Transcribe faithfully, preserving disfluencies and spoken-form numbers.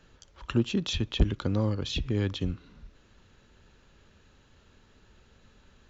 включить телеканал россия один